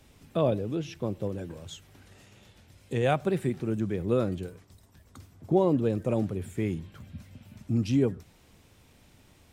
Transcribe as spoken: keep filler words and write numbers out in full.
Olha, vou te contar um negócio. É, a Prefeitura de Uberlândia, quando entrar um prefeito, um dia